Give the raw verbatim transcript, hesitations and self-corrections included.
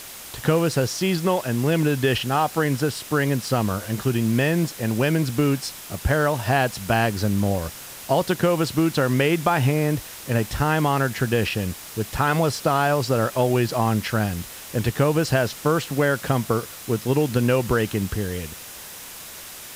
Tecovas has seasonal and limited edition offerings this spring and summer, including men's and women's boots, apparel, hats, bags, and more. All Tecovas boots are made by hand in a time-honored tradition with timeless styles that are always on trend. And Tecovas has first wear comfort with little to no break-in period.